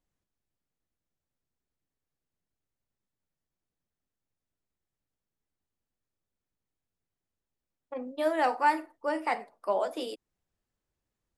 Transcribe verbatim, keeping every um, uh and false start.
Hình như là quay quay cảnh cổ thì